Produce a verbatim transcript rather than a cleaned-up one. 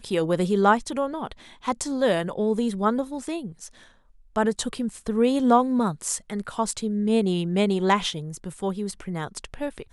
Pinocchio, whether he liked it or not, had to learn all these wonderful things. But it took him three long months and cost him many, many lashings before he was pronounced perfect.